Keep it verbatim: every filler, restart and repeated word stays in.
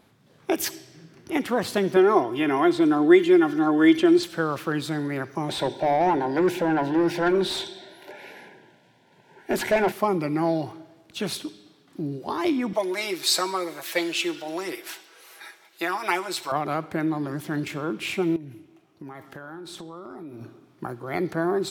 It's interesting to know, you know, as a Norwegian of Norwegians, paraphrasing the Apostle Paul, and a Lutheran of Lutherans, it's kind of fun to know just why you believe some of the things you believe. You know, and I was brought up in the Lutheran church, and my parents were, and my grandparents